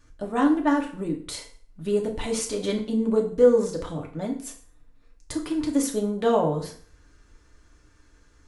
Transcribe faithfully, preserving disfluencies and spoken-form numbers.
A roundabout route via the postage and inward bills departments took him to the swing doors.